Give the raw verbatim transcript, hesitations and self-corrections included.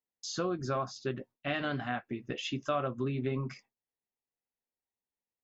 so exhausted and unhappy that she thought of leaving